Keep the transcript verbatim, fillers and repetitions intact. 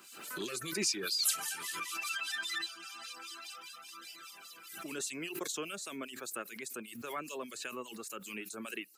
Les notícies. Unes cinc mil persones s'han manifestat aquesta nit davant de l'ambaixada dels Estats Units a Madrid.